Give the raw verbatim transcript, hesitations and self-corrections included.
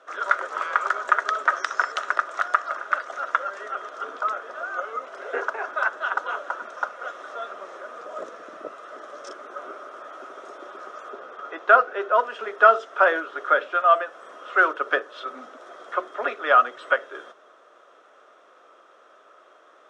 It does. It obviously does pose the question. I mean, thrilled to bits and completely unexpected.